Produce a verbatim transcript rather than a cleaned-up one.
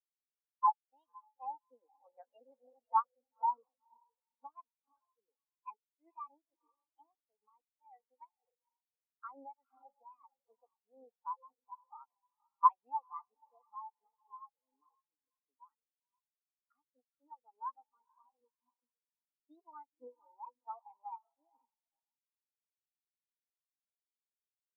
A big thank you for your interview with Doctor Stone. God bless you, and through that interview, answered my prayer directly. I never had a dad who was abused by my stepfather. My real dad was killed by a drunk driver in nineteen sixty-one. I can feel the love of my father in heaven. He wants me to let go and let him.